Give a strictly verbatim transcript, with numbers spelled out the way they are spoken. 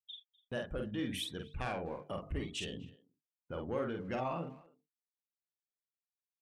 that produce the power of preaching the Word of God